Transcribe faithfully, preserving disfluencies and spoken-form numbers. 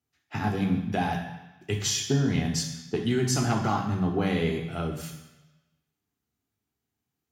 having that experience, that you had somehow gotten in the way of